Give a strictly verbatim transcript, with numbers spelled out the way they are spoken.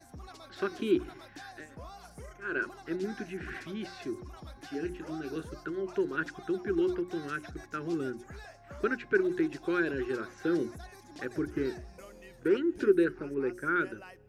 Só que, cara, é muito difícil diante de um negócio tão automático, tão piloto automático que tá rolando. Quando eu te perguntei de qual era a geração, é porque dentro dessa molecada